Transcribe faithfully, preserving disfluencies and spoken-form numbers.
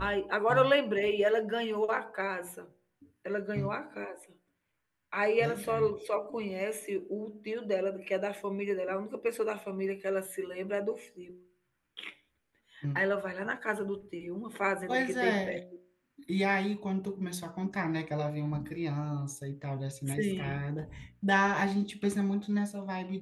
Aí, agora eu lembrei, ela ganhou a casa. Ela ganhou a casa. Aí ela só, só conhece o tio dela, que é da família dela. A única pessoa da família que ela se lembra é do filho. Hum. Aí ela vai lá na casa do tio, uma fazenda pois que é. tem perto. E aí, quando tu começou a contar, né, que ela viu uma criança e tal, desce na Sim. escada, dá, a gente pensa muito nessa vibe